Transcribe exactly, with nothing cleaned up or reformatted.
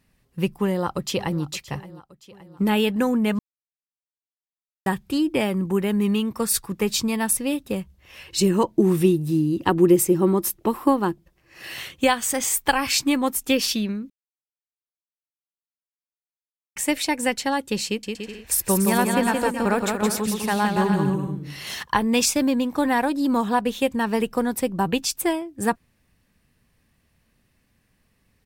vykulila oči Anička. Najednou nebo za týden bude miminko skutečně na světě, že ho uvidí a bude si ho moct pochovat. Já se strašně moc těším. Se však začala těšit, vzpomněla si na to, proč pospíchala domů. A než se miminko narodí, mohla bych jet na Velikonoce k babičce? Za